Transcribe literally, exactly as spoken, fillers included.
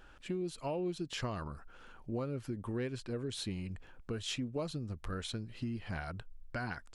She was always a charmer, one of the greatest ever seen, but she wasn't the person he had backed.